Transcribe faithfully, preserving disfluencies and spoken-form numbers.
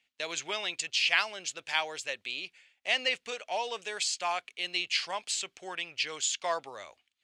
that was willing to challenge the powers that be, and they've put all of their stock in the Trump-supporting Joe Scarborough.